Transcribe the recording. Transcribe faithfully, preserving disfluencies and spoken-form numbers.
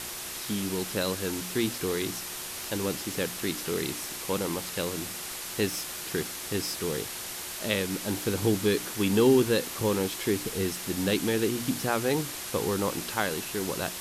he will tell him three stories, and once he's heard three stories, Connor must tell him his truth, his story. Um, and for the whole book, we know that Connor's truth is the nightmare that he keeps having, but we're not entirely sure what that